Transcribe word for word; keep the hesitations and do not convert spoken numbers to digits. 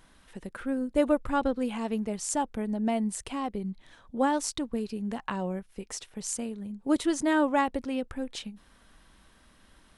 For the crew, they were probably having their supper in the men's cabin whilst awaiting the hour fixed for sailing, which was now rapidly approaching.